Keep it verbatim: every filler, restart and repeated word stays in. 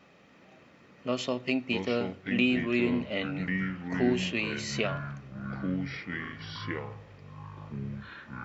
Law Shau Ping Peter, Li Ruyun, and Khoo Swee Xiao.